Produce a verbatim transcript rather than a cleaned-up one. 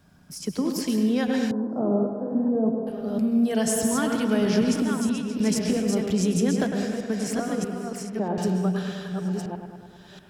Конституции, не, не рассматривая жизнь, деятельность первого президента Владислава Владимировича.